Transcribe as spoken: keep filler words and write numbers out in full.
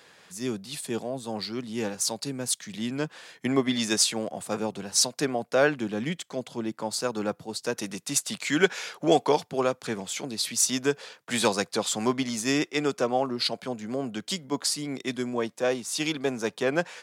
aux différents enjeux liés à la santé masculine. Une mobilisation en faveur de la santé mentale, de la lutte contre les cancers de la prostate et des testicules, ou encore pour la prévention des suicides. Plusieurs acteurs sont mobilisés, et notamment le champion du monde de kickboxing et de Muay Thai, Cyril Benzaken,